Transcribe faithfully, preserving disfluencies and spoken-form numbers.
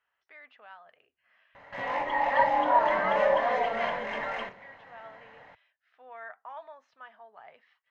spirituality. Spirituality for almost my whole life.